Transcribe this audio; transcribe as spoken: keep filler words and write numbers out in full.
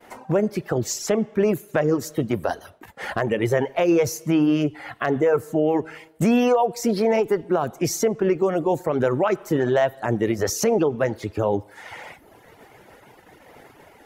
ventricle simply fails to develop. And there is an A S D, and therefore deoxygenated blood is simply going to go from the right to the left, and there is a single ventricle.